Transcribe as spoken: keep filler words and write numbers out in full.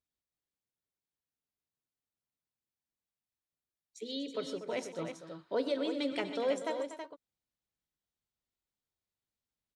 Sí, por supuesto. Oye, Luis, me encantó esta